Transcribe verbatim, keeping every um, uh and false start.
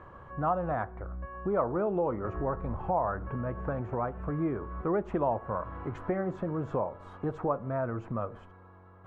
not an actor. We are real lawyers working hard to make things right for you. The Ritchie Law Firm, experience and results. It's what matters most.